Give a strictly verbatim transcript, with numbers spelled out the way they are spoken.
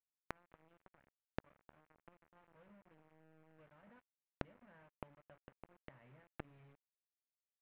vừa nói đó, nếu mà một tập chạy thì